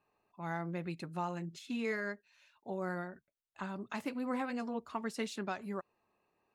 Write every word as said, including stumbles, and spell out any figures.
or maybe to volunteer, or um, I think we were having a little conversation about your